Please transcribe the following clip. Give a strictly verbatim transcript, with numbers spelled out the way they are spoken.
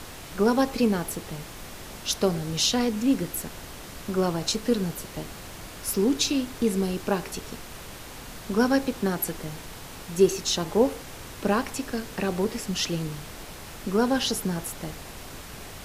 Глава тринадцатая. Что нам мешает двигаться? Глава четырнадцатая. Случаи из моей практики. Глава пятнадцатая. десять шагов. Практика работы с мышлением. Глава шестнадцатая.